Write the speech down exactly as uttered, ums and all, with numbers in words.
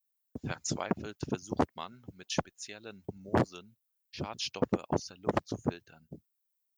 Verzweifelt versucht man, mit speziellen Moosen Schadstoffe aus der Luft zu filtern.